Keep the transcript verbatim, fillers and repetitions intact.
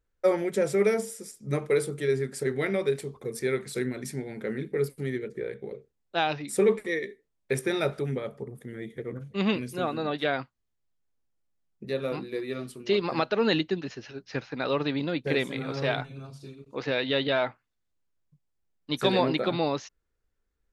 Dado muchas horas, no por eso quiere decir que soy bueno, de hecho considero que soy malísimo con Camille, pero es muy divertida de jugar. Ah, sí. Solo que está en la tumba, por lo que me dijeron Ujú. en este No, no, no, momento. ya. Ya la- ¿No? le dieron su Sí, ma- muerte. mataron el ítem de cer- cercenador divino y créeme, o Cercenador sea, divino, sí. o sea, ya, ya, ni Se le cómo, ni nota. cómo